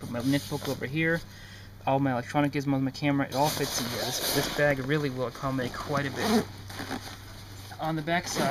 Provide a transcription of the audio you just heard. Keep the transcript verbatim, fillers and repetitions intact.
Put my notebook over here. All my electronic gizmos, my camera, it all fits in here. This, this bag really will accommodate quite a bit. On the back side,